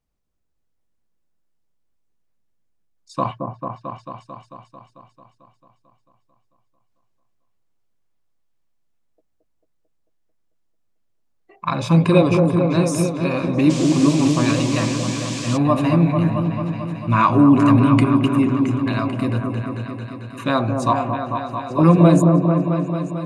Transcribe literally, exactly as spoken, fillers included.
صح صح صح صح صح صح صح صح صح صح صح صح صح صح صح صح صح. علشان كده بشوف الناس آه، بيبقوا كلهم رفيعين يعني. اللي هو فاهم يعني، معقول ثمانين كيلو كتير او كده. فعلا صح صح صح صح. اللي هم